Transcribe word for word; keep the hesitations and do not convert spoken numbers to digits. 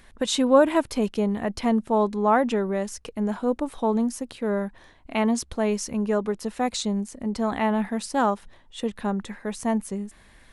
but she would have taken a tenfold larger risk in the hope of holding secure Anna's place in Gilbert's affections until Anna herself should come to her senses.